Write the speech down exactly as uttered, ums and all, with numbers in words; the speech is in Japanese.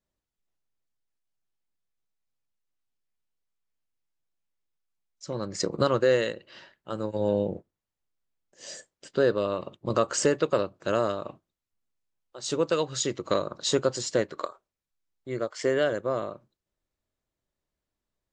そうなんですよ。なので、あの、例えば、まあ、学生とかだったら、まあ仕事が欲しいとか、就活したいとかいう学生であれば、